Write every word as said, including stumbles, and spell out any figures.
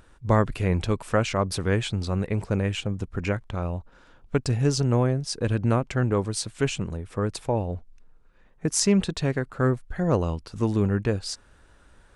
Barbicane took fresh observations on the inclination of the projectile, but to his annoyance it had not turned over sufficiently for its fall. It seemed to take a curve parallel to the lunar disk.